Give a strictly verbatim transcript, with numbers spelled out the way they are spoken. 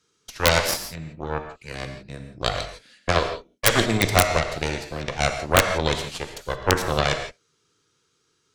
stress in work and in life. Now, everything we talk about today is going to have direct relationship to our personal life,